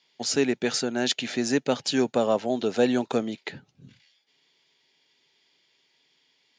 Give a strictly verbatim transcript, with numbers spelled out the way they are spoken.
annoncer les personnages qui faisaient partie auparavant de Valiant Comics.